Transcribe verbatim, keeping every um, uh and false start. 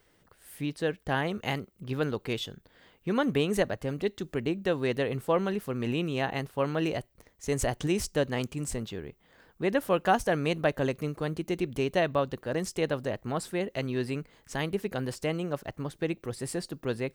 future time and given location. Human beings have attempted to predict the weather informally for millennia and formally at, since at least the nineteenth century. Weather forecasts are made by collecting quantitative data about the current state of the atmosphere and using scientific understanding of atmospheric processes to project